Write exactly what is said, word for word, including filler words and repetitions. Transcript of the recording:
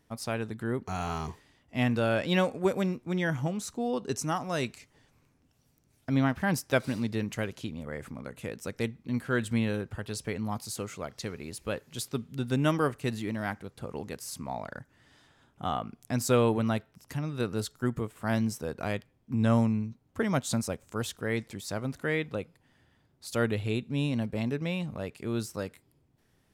outside of the group. Oh. And, uh, you know, when when you're homeschooled, it's not like... I mean, my parents definitely didn't try to keep me away from other kids. Like, they encouraged me to participate in lots of social activities, but just the the, the number of kids you interact with total gets smaller. Um, and so when, like, kind of the, this group of friends that I had known pretty much since, like, first grade through seventh grade, like, started to hate me and abandoned me, like, it was, like...